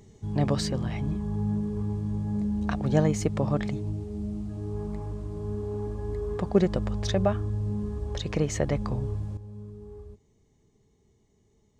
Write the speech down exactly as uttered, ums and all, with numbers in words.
nebo si lehni a udělej si pohodlí. Pokud je to potřeba, přikryj se dekou.